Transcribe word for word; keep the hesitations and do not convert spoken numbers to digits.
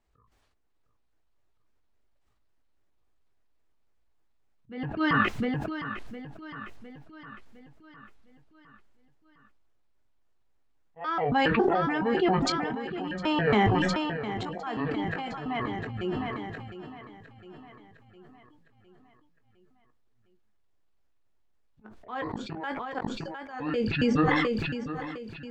बिल्कुल बिल्कुल बिल्कुल बिल्कुल बिल्कुल बिल्कुल बिल्कुल। हाँ भाई तो प्रॉब्लम है कि मुझे मुझे है मुझे है जो बात है मैं और उसके बाद और उसके बाद एक चीज एक चीज एक चीज